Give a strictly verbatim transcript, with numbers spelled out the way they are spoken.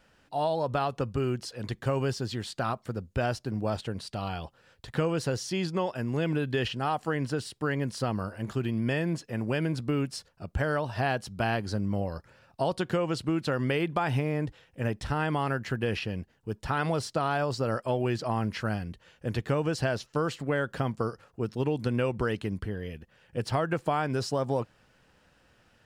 all about the boots, and Tecovas is your stop for the best in Western style. Tecovas has seasonal and limited edition offerings this spring and summer, including men's and women's boots, apparel, hats, bags, and more. All Tecovas boots are made by hand in a time-honored tradition with timeless styles that are always on trend. And Tecovas has first wear comfort with little to no break-in period. It's hard to find this level of